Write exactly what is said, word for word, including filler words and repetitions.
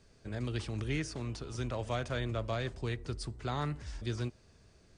In Emmerich und Rees und sind auch weiterhin dabei, Projekte zu planen. Wir sind